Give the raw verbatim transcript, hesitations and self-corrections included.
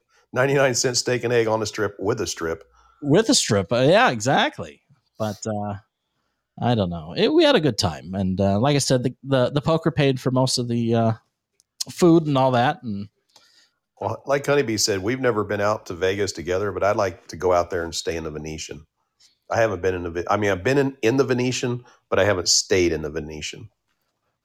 ninety-nine cent steak and egg on a strip with a strip. With a strip. Uh, yeah, exactly. But uh, I don't know. It, we had a good time. And uh, like I said, the, the, the poker paid for most of the uh, food and all that. And well, like Honeybee said, we've never been out to Vegas together, but I'd like to go out there and stay in the Venetian. I haven't been in the, I mean, I've been in, in the Venetian, but I haven't stayed in the Venetian.